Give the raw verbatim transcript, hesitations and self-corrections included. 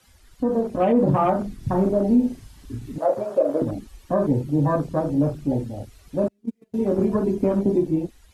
So they tried hard, finally nothing can be done. Okay, they had such left like that. Then everybody came to the king